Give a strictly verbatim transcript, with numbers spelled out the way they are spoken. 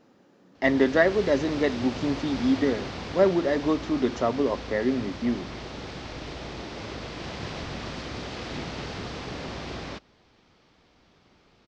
And the driver doesn't get booking fee either. Why would I go through the trouble of pairing with you?